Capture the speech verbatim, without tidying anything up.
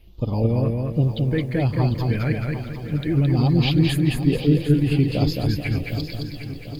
Brauer und Bäckerhandwerk und übernahm schließlich die elterliche Gastwirtschaft.